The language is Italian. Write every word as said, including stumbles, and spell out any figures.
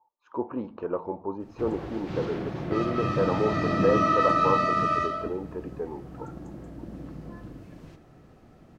Scoprì che la composizione chimica delle stelle era molto diversa da quanto precedentemente ritenuto.